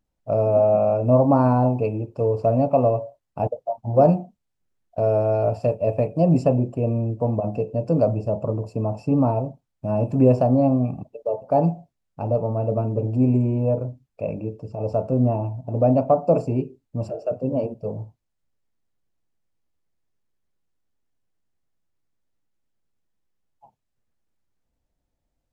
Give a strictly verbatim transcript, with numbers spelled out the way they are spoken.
eh, normal kayak gitu. Soalnya kalau ada gangguan, eh, side efeknya bisa bikin pembangkitnya tuh nggak bisa produksi maksimal. Nah, itu biasanya yang menyebabkan ada pemadaman bergilir kayak gitu. Salah satunya ada banyak faktor sih, cuma salah satunya itu.